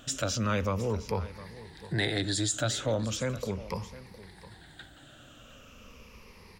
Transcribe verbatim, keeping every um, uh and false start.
Estas naiva vulpo, ne existas homo sen culpo.